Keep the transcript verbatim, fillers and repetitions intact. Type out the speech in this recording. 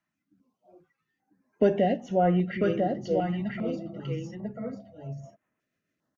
But that's why you created, but that's why you created the game in the first place.